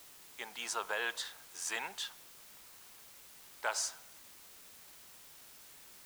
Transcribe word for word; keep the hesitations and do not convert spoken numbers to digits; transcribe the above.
in dieser Welt sind, dass